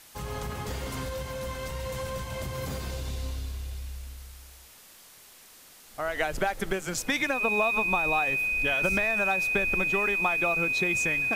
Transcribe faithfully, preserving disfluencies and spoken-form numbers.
All right, guys, back to business. Speaking of the love of my life, yes. the man that I've spent the majority of my adulthood chasing.